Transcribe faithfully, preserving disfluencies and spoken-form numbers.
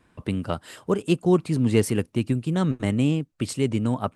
Shopping का। और एक और चीज़ मुझे ऐसी लगती है, क्योंकि ना मैंने पिछले दिनों